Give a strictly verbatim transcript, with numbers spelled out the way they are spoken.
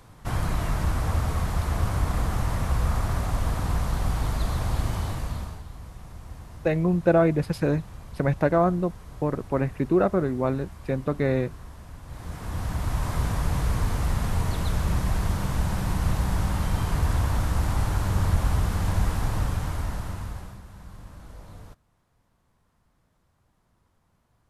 Tengo un terabyte de S S D. Se me está acabando por, por escritura, pero igual siento que